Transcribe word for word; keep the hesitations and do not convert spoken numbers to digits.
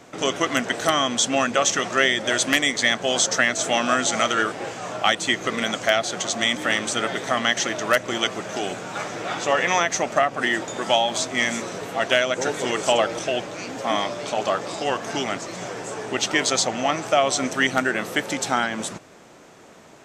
Equipment becomes more industrial grade. There's many examples, transformers and other I T equipment in the past, such as mainframes, that have become actually directly liquid cooled. So our intellectual property revolves in our dielectric fluid called our, cold, uh, called our core coolant, which gives us a one thousand three hundred fifty times